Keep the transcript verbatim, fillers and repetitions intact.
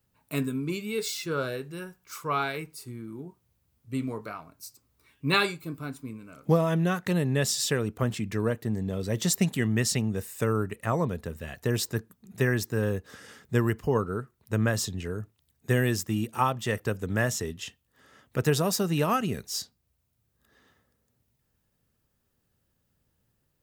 And the media should try to be more balanced. Now you can punch me in the nose. Well, I'm not going to necessarily punch you direct in the nose. I just think you're missing the third element of that. There's the there's the the reporter, the messenger. There is the object of the message, but there's also the audience.